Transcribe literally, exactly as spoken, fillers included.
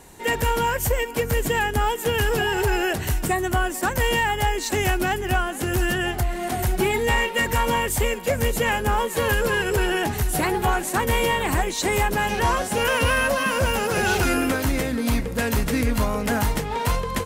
Ne kalar sevgimize nazı, sen varsan eğer her şeye ben razı. Dillerde kalar sevgimize nazı, sen varsan eğer her şeye ben razı. Eşkin beni eleyip deli divane,